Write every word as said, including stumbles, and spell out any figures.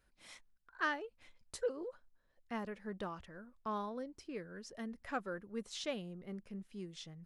I, too," added her daughter, all in tears and covered with shame and confusion.